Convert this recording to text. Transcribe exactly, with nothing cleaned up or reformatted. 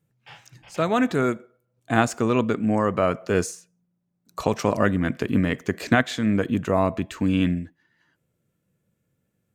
So I wanted to ask a little bit more about this cultural argument that you make, the connection that you draw between